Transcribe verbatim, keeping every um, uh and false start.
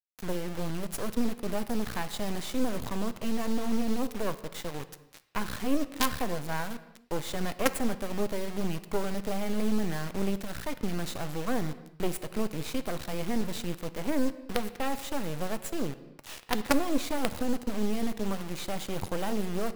בארגון יוצאות מנקודת הנחה שהנשים הלוחמות אינן מעוניינות באופק שירות. אך האם כך הדבר, או שמא עצם התרבות הארגונית פורמת להן להימנע ולהתרחק ממה שעבורן, בהסתכלות אישית על חייהן ושאיפותיהן, דווקא אפשרי ורצוי? עד כמה אישה לוחמת מעוניינת ומרגישה שיכולה להיות